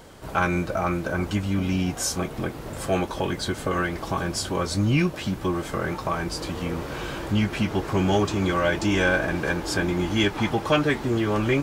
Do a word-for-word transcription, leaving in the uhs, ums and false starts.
and and and give you leads, like like former colleagues referring clients to us, new people referring clients to you, new people promoting your idea and and sending you here, people contacting you on LinkedIn.